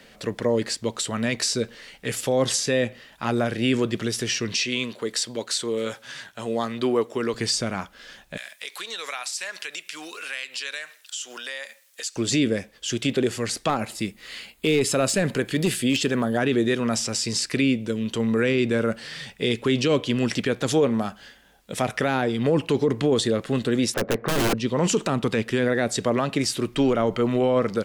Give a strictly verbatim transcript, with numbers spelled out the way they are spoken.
Pro, Xbox One X e forse all'arrivo di PlayStation cinque, Xbox One due o quello che sarà, e quindi dovrà sempre di più reggere sulle esclusive, sui titoli first party, e sarà sempre più difficile magari vedere un Assassin's Creed, un Tomb Raider e quei giochi multipiattaforma, Far Cry, molto corposi dal punto di vista tecnologico, non soltanto tecnico ragazzi, parlo anche di struttura, open world,